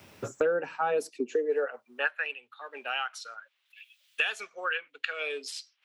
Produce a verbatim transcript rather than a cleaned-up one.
the third highest contributor of methane and carbon dioxide. That's important because